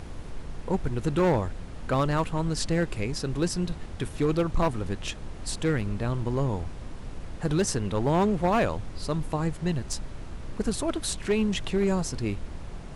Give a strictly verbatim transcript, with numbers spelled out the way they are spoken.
opened the door, gone out on the staircase, and listened to Fyodor Pavlovitch stirring down below. Had listened a long while, some five minutes, with a sort of strange curiosity,